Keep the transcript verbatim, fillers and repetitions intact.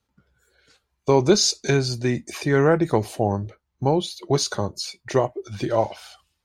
Though this is the theoretical form, most Viscounts drop the "-off".